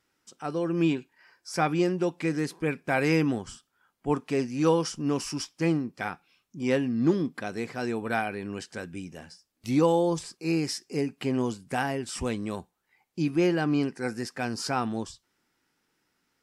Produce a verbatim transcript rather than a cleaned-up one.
a dormir sabiendo que despertaremos, porque Dios nos sustenta y Él nunca deja de obrar en nuestras vidas. Dios es el que nos da el sueño y vela mientras descansamos.